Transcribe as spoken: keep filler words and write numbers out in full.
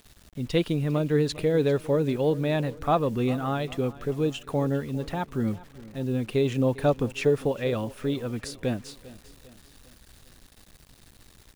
In taking him under his care, therefore, the old man had probably an eye to a privileged corner in the tap-room, and an occasional cup of cheerful ale free of expense.